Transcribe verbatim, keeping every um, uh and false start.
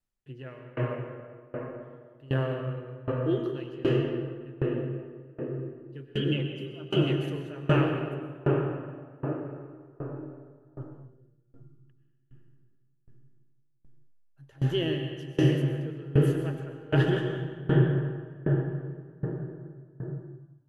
比较比较温和一些，就避免避免受伤大为主。团建其实没什么，就是吃饭唱歌。